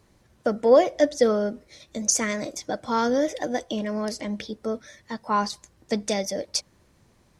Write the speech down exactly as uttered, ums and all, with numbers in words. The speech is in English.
The boy observed in silence the progress of the animals and people across the desert.